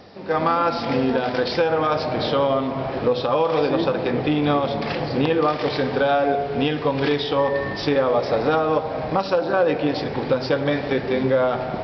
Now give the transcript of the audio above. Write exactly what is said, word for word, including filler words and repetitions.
Nunca más ni las reservas, que son los ahorros de los argentinos, ni el Banco Central, ni el Congreso sea avasallado, más allá de quien circunstancialmente tenga